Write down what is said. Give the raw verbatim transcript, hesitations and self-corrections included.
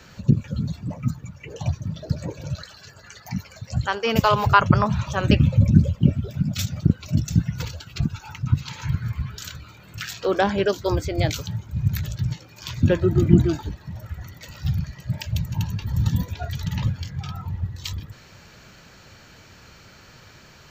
Nanti ini kalau mekar penuh cantik. Tuh udah hidup tuh mesinnya tuh. Udah duduk-duduk.